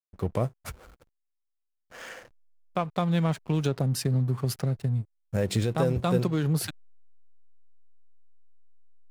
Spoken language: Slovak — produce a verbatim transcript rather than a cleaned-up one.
kopa. Tam, tam nemáš kľúč a tam si jednoducho stratený. Hej, čiže tam, ten, tam ten... to budeš musieť